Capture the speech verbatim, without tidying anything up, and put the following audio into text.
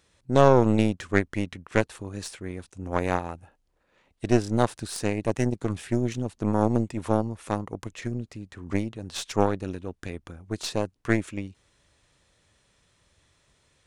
No need to repeat the dreadful history of the Noyade. It is enough to say that in the confusion of the moment Yvonne found opportunity to read and destroy the little paper, which said briefly,